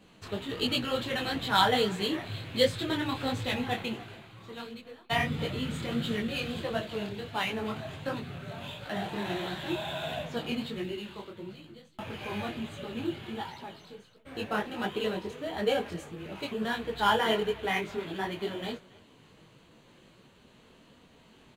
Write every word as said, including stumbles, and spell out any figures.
ఇది గ్రో చేయడం వల్ల చాలా ఈజీ. జస్ట్ మనం ఒక స్టెమ్ కటింగ్ ఇలా ఉంది కదా, అండ్ ఈ స్టెమ్ చూడండి ఎంత వరకు ఉందో, పైన మొత్తం అనమాట. సో ఇది చూడండి ఇంకొకటి ఉంది. జస్ట్ అప్పుడు కొమ్మ తీసుకొని ఇలా కట్ చేసుకొని ఈ పార్ట్ని మట్టిలో వచ్చేస్తే అదే వచ్చేస్తుంది. ఓకే, ఇంకా ఇంకా చాలా ఆయుర్వేదిక్ ప్లాంట్స్ నా దగ్గర ఉన్నాయి.